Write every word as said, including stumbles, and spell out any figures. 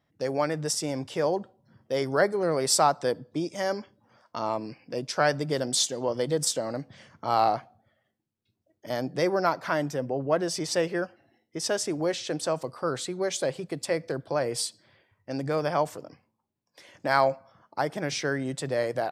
They wanted to see him killed. They regularly sought to beat him. Um, they tried to get him, well, they did stone him. Uh, and they were not kind to him. But what does he say here? He says he wished himself a curse. He wished that he could take their place and to go to hell for them. Now, I can assure you today that